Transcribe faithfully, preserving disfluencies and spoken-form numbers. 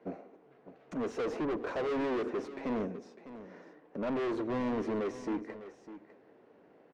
And it says, he will cover you with his pinions, and under his wings you may seek